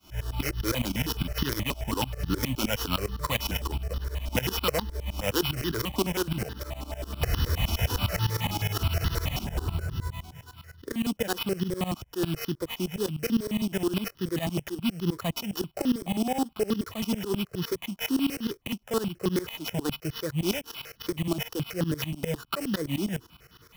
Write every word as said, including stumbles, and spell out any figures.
الأمنية فيها يدخل الانترناشونال كويشنكم ما يشتغل رجل إلى ركن الجمهور L'opération violente s'est poursuivie à Benin, dans l'est de la République démocratique du Congo, pour une troisième journée consécutive. Écoles et commerces sont restés fermés, c'est du moins ce qu'affirme Gilbert Cambalier,